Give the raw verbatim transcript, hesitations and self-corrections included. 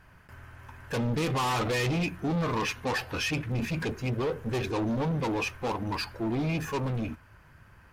També va haver-hi una resposta significativa des del món de l'esport masculí i femení.